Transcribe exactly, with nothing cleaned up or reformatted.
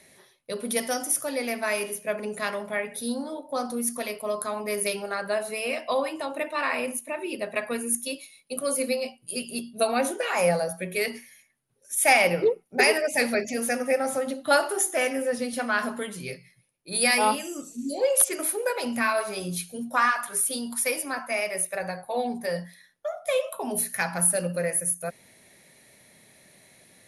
Eu podia tanto escolher levar eles para brincar num parquinho, quanto escolher colocar um desenho nada a ver, ou então preparar eles para a vida, para coisas que, inclusive, e, e vão ajudar elas, porque, sério, na educação infantil, você não tem noção de quantos tênis a gente amarra por dia. E aí, Nossa. no ensino fundamental, gente, com quatro, cinco, seis matérias para dar conta, não tem como ficar passando por essa situação.